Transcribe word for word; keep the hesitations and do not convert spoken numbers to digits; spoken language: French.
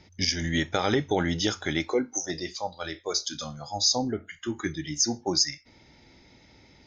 Je lui ai parlé pour lui dire que l'école pouvait défendre les postes dans leur ensemble plutôt que de les opposer.